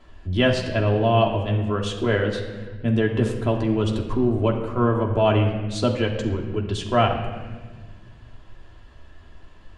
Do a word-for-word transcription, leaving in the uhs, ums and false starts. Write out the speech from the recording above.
guessed at a law of inverse squares, and their difficulty was to prove what curve a body subject to it would describe.